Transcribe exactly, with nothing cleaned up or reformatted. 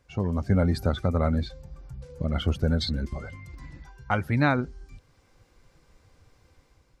son los nacionalistas catalanes para sostenerse en el poder. Al final,